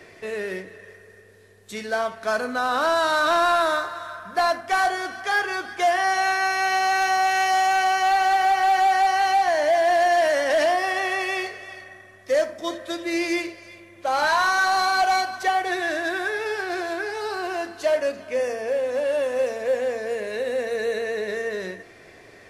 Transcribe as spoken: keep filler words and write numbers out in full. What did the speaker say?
चिला करना दा कर करके ते कुतबी तारा चढ़ चढ़ के